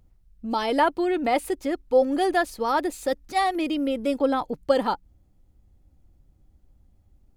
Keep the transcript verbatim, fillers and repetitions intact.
मायलापुर मैस्स च पोंगल दा सोआद सच्चैं मेरी मेदें कोला उप्पर हा।